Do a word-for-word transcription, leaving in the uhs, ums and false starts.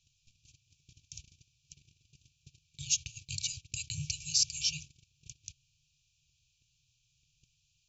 Ну что идет, Папин, давай скажи.